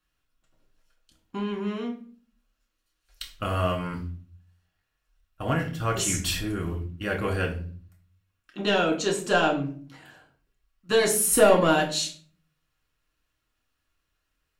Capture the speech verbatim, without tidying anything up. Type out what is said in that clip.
Mm-hmm. Um, I wanted to talk to you too. Yeah, go ahead. No, just um, there's so much